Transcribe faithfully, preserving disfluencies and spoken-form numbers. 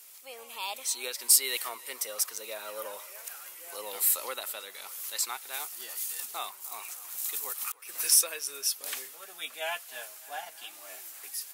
Spoonhead. So you guys can see they call them pintails because they got a little, little. Where'd that feather go? Did I knock it out? Yeah, you did. Oh, oh, good work. Look at the size of the spider. What do we got to whack him with?